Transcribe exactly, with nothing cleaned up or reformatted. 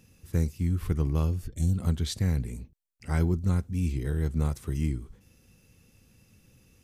Thank you for the love and understanding. I would not be here if not for you.